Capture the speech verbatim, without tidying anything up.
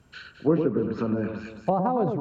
Worship every Sunday. Well, how is